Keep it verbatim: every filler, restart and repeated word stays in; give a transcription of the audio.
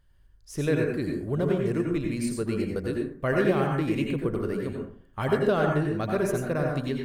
சிலருக்கு உணவை நெருப்பில் வீசுவது என்பது பழைய ஆண்டு எரிக்கப்படுவதையும், அடுத்த ஆண்டு மகர சங்கராந்தியில்